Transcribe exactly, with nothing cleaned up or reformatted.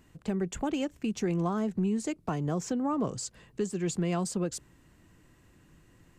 September twentieth, featuring live music by Nelson Ramos. Visitors may also expect